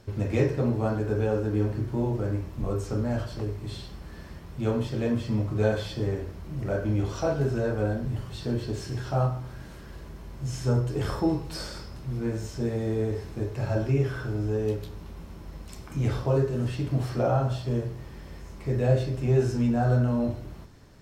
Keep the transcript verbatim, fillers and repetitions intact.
מתנגד כמובן לדבר על זה ביום כיפור, ואני מאוד שמח שיש יום שלם שמוקדש אולי במיוחד לזה, אבל אני חושב שסליחה זאת איכות וזה, זה תהליך, זה יכולת אנושית מופלאה שכדאי שתהיה זמינה לנו